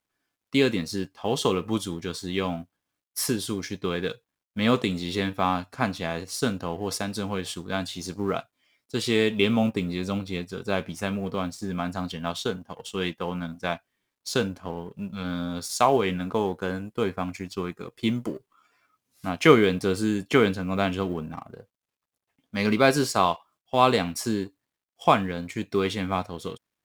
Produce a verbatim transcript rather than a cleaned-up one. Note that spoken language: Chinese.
第二点是投手的不足，就是用次数去堆的，没有顶级先发，看起来胜投或三振会输，但其实不然。这些联盟顶级的终结者在比赛末段是蛮常捡到胜投，所以都能在胜投呃稍微能够跟对方去做一个拼搏。那救援则是救援成功，当然就是稳拿的。每个礼拜至少花两次换人去堆先发投手，